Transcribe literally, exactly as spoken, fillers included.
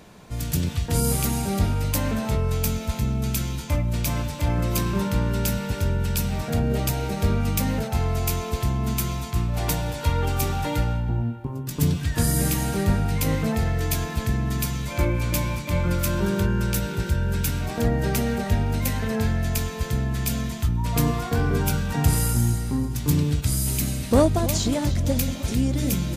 Popatrz, jak te tiry